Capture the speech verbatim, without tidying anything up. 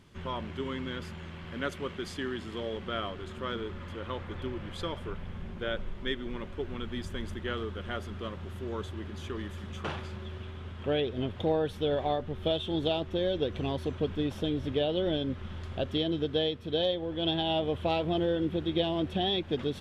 problem doing this, and that's what this series is all about, is try to, to help the do-it-yourselfer that maybe want to put one of these things together that hasn't done it before, so we can show you a few tricks. Great, and of course there are professionals out there that can also put these things together, and at the end of the day today we're going to have a five hundred fifty gallon tank that this